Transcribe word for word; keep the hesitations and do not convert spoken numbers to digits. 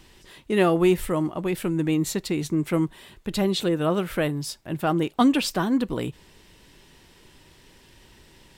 you know, away from away from the main cities and from potentially their other friends and family, understandably.